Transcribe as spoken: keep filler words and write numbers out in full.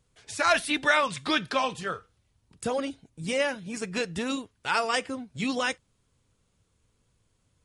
Sassy Brown's good culture. Tony, yeah, he's a good dude. I like him. You like